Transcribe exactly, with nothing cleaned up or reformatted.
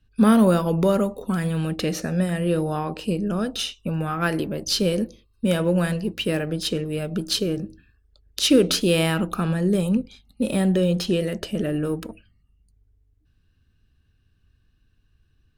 Man oweko bot okwanyo mutesa me aryo woko ki i loc i mwaka alip acel mia abongwen ki pyera abicel wiye abicel ci otyero ka maleng ni en dong tye latel alobo.